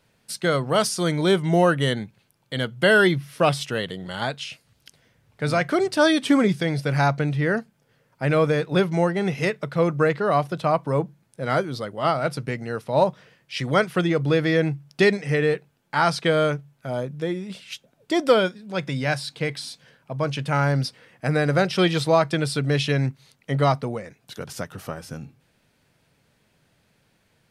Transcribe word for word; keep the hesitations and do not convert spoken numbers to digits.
Asuka wrestling Liv Morgan in a very frustrating match. Because I couldn't tell you too many things that happened here. I know that Liv Morgan hit a code breaker off the top rope, and I was like, wow, that's a big near fall. She went for the Oblivion, didn't hit it. Asuka, uh, they did the like the yes kicks a bunch of times, and then eventually just locked in a submission and got the win. Just got a sacrifice in.